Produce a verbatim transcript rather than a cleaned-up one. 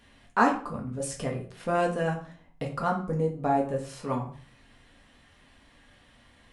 Icon was carried further, accompanied by the throng.